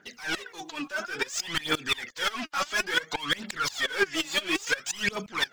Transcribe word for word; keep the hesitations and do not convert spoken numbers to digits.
aller au contact de six millions d'électeurs afin de les convaincre sur leur vision législative pour les